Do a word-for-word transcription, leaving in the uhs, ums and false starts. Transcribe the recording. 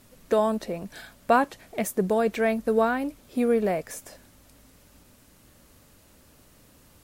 daunting, but as the boy drank the wine, he relaxed.